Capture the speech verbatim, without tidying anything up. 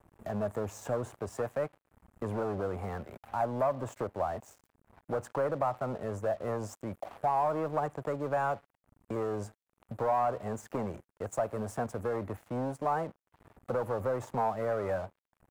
and that they're so specific is really, really handy. I love the strip lights. What's great about them is that is the quality of light that they give out is broad and skinny. It's like, in a sense, a very diffused light, but over a very small area,